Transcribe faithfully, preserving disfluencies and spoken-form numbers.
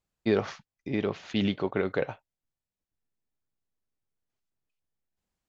Hidrof- hidrofílico creo que era.